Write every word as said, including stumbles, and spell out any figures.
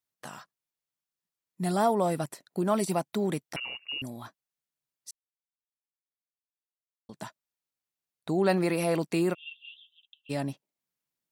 tuudittaa. Ne lauloivat, kuin olisivat tuudittaneet minua. Tuulenviri heilutti irtiani.